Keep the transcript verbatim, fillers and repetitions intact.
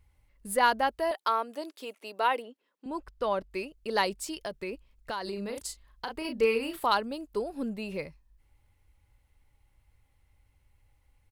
ਜ਼ਿਆਦਾਤਰ ਆਮਦਨ ਖੇਤੀਬਾੜੀ, ਮੁੱਖ ਤੌਰ 'ਤੇ ਇਲਾਇਚੀ ਅਤੇ ਕਾਲੀ ਮਿਰਚ, ਅਤੇ ਡੇਅਰੀ ਫਾਰਮਿੰਗ ਤੋਂ ਹੁੰਦੀ ਹੈ।